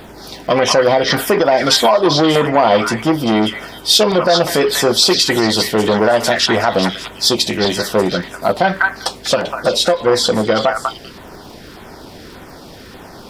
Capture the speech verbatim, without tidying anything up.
I'm going to show you how to configure that in a slightly weird way to give you some of the benefits of six degrees of freedom without actually having six degrees of freedom. Okay? So let's stop this and we'll go back.